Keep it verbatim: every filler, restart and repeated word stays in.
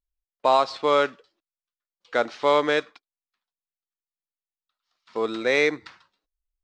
password, confirm it, full name,